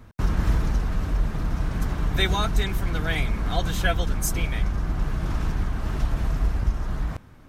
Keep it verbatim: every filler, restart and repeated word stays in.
They walked in from the rain, all disheveled and steaming.